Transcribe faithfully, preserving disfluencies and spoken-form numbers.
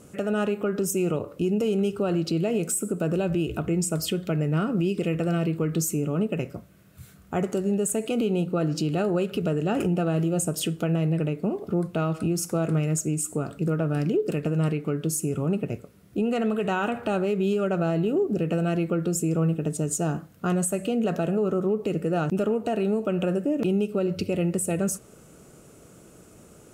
greater than or equal to zero. இந்த இன்இக்வாலிட்டியில் எக்ஸுக்கு பதிலாக v அப்படின்னு சப்ஸ்டியூட் பண்ணினா v greater than or equal to ஜீரோன்னு கிடைக்கும். அடுத்தது இந்த செகண்ட் இன்இக்வாலிட்டியில் ஒய்க்கு பதிலாக இந்த வேல்யூவை சப்ஸ்டியூட் பண்ணால் என்ன கிடைக்கும்? Root of u square minus V square இதோட value greater than or equal to ஜீரோன்னு கிடைக்கும். இங்கே நமக்கு டேரெக்டாகவே வியோட value greater than or equal to ஜீரோன்னு கிடைச்சாச்சா? ஆனால் செகண்டில் பாருங்கள் ஒரு ரூட் இருக்குதா? இந்த ரூட்டை ரிமூவ் பண்ணுறதுக்கு இன்இக்வாலிட்டிக்கு ரெண்டு சைடும்